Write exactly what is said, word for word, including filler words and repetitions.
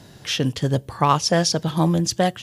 to the process of a home inspection.